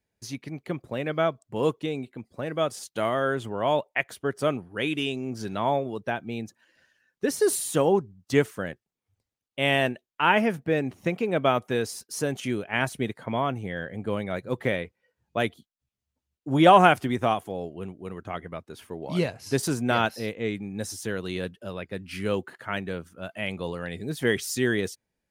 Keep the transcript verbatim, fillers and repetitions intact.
You can complain about booking, you complain about stars. We're all experts on ratings and all what that means. This is so different. And I have been thinking about this since you asked me to come on here and going like, okay, like we all have to be thoughtful when, when we're talking about this for one. Yes. This is not yes. a, a necessarily a, a like a joke kind of uh, angle or anything. This is very serious.